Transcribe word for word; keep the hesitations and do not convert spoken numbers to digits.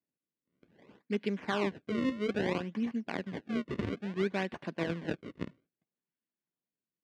Mit dem VfB wurde er in diesen beiden Spielbetrieben jeweils Tabellenletzter.